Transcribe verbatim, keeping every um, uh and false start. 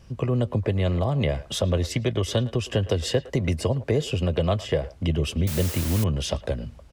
Coluna Companion Lania, sama recibe doscientos treinta y siete billón pesos na ganancia de dos mil veintiuno na sacan.